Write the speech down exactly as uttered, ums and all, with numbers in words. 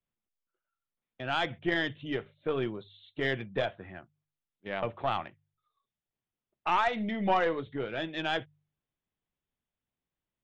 And I guarantee you Philly was scared to death of him, yeah. of Clowney. I knew Mario was good, and, and I